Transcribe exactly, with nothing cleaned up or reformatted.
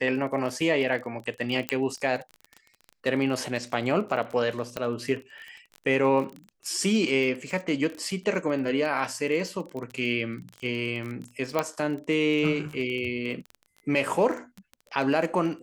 él no conocía y era como que tenía que buscar términos en español para poderlos traducir. Pero sí, eh, fíjate, yo sí te recomendaría hacer eso porque eh, es bastante eh, mejor hablar con